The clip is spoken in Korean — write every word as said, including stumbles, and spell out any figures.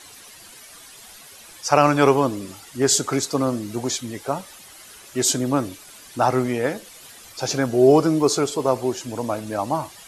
사랑하는 여러분, 예수 그리스도는 누구십니까? 예수님은 나를 위해 자신의 모든 것을 쏟아부으심으로 말미암아